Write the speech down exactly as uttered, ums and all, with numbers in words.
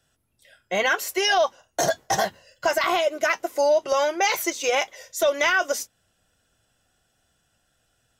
And I'm still, because I hadn't got the full-blown message yet. So now the